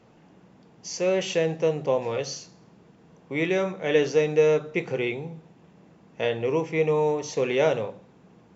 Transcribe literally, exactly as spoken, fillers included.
Sir Shenton Thomas, William Alexander Pickering, and Rufino Soliano.